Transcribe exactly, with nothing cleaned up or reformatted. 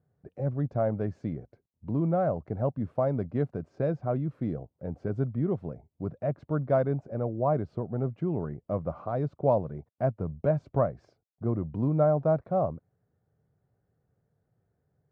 every time they see it. Blue Nile can help you find the gift that says how you feel and says it beautifully, with expert guidance and a wide assortment of jewelry of the highest quality at the best price. Go to Blue Nile dot com